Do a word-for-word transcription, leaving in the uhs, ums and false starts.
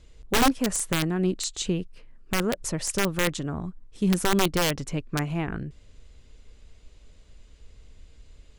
One kiss then on each cheek. My lips are still virginal. He has only dared to take my hand.